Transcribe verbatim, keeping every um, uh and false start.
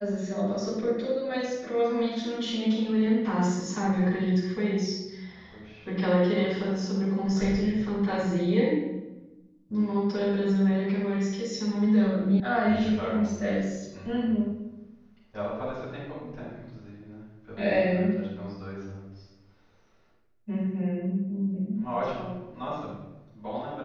Assim, ela passou por tudo, mas provavelmente não tinha quem orientasse, sabe? Eu acredito que foi isso. Poxa. Porque ela queria fazer sobre o conceito de fantasia, numa autora brasileira que agora eu esqueci o nome dela. Mi- Ah, Ligia Fagundes Telles. Uhum. Uhum. Ela faleceu tem pouco tempo, inclusive, né? Pelo que eu me É. lembro, acho que tem uns dois anos. Uhum. Uhum. Uma ótima. Total. Nossa, bom lembrar.